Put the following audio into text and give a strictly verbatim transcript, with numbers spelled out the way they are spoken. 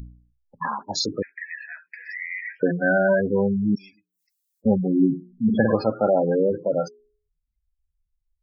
apa sih suena algo muy, como muy, muchas cosas para ver, para